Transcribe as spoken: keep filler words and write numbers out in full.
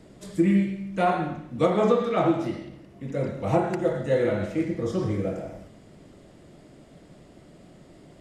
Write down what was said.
स्त्री गर्भदत्त रही कि बाहर को जगह से प्रसव हो गला।